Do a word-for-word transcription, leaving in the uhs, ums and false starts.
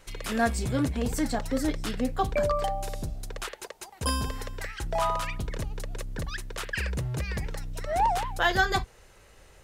나 지금 베이스 잡혀서 이길 것 같아. 빨리 안 돼.